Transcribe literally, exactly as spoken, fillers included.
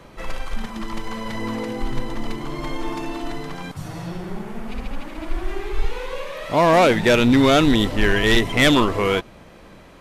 Alright, we got a new enemy here, a Hammerhood.